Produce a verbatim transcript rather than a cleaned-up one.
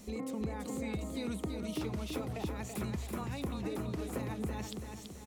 تو مقصد یه روز بودی شما شاه اصلی ما هم میداریم واسه هر نسل